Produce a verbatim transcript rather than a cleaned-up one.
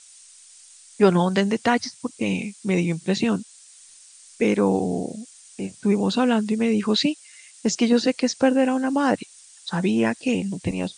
Yo no ahondé en detalles porque me dio impresión, pero estuvimos hablando y me dijo, sí, es que yo sé que es perder a una madre. Sabía que él no tenía